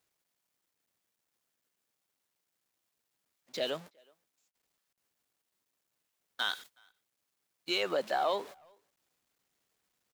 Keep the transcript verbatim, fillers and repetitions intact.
चलो हाँ, ये बताओ